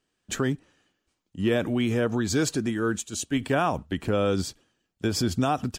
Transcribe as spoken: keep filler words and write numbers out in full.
country, yet we have resisted the urge to speak out because this is not the